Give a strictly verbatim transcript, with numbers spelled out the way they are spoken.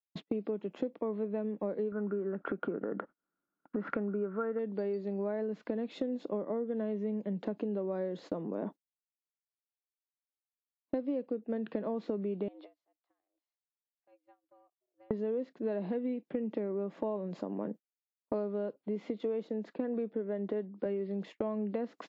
people to trip over them or even be electrocuted. This can be avoided by using wireless connections or organizing and tucking the wires somewhere. Heavy equipment can also be dangerous at times. For example, there is a risk that a heavy printer will fall on someone. However, these situations can be prevented by using strong desks